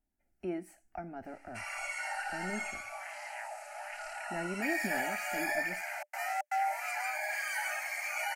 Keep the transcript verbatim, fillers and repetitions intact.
is our Mother Earth, or nature. Now you may have noticed that you ever